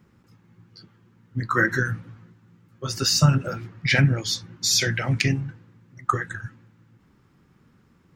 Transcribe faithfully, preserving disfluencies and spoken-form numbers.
MacGregor was the son of General Sir Duncan MacGregor.